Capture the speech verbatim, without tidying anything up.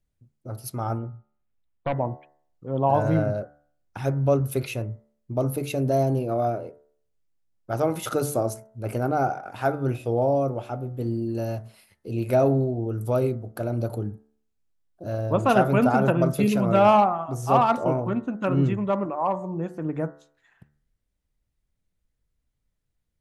لو تسمع عنه. طبعا. العظيم. آه، احب بالب فيكشن. بالب فيكشن ده يعني هو طبعا مفيش قصة أصلا، لكن أنا حابب الحوار وحابب ال- الجو والفايب والكلام ده كله. آه، مش مثلا عارف أنت كوينتين عارف بالب فيكشن تارنتينو ولا ده، لأ؟ اه بالظبط عارفه، اه. كوينتين تارنتينو امم. ده من اعظم الناس اللي جت